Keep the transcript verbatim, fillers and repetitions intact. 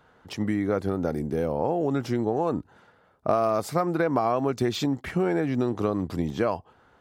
준비가 되는 날인데요. 오늘 주인공은 아, 사람들의 마음을 대신 표현해주는 그런 분이죠.